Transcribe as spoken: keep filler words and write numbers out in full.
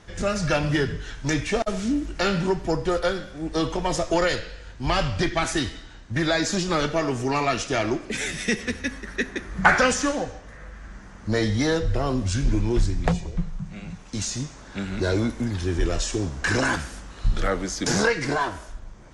transgambienne. Mais tu as vu un gros porteur, un, euh, comment ça aurait m'a dépassé. Bilaï, si je n'avais pas le volant là, j'étais à l'eau. Attention. Mais hier, dans une de nos émissions, mm. ici, il mm -hmm. y a eu une révélation grave. Gravissime. Très grave.